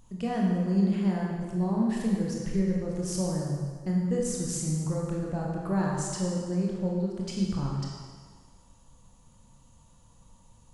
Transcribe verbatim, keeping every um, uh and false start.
Again the lean hand with long fingers appeared above the soil, and this was seen groping about the grass till it laid hold of the teapot.